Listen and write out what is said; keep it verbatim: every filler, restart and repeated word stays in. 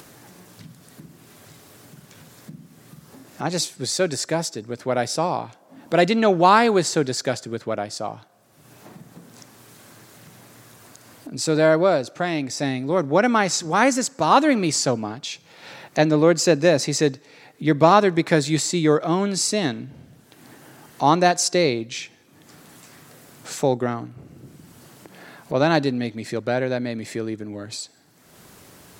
I just was so disgusted with what I saw. But I didn't know why I was so disgusted with what I saw. And so there I was praying, saying, Lord, what am I, why is this bothering me so much? And the Lord said this. He said, you're bothered because you see your own sin on that stage full grown. Well, then that didn't make me feel better. That made me feel even worse.